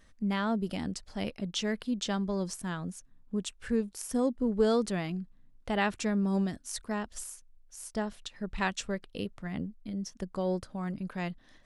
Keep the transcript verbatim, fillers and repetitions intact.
now began to play a jerky jumble of sounds which proved so bewildering that after a moment Scraps stuffed her patchwork apron into the gold horn and cried,